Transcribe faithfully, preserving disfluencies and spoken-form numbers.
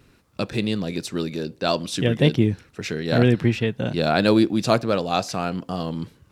opinion. Like, it's really good. The album's super yeah, good. Yeah, thank you. For sure, yeah. I really appreciate that. Yeah, I know we, we talked about it last time. Um,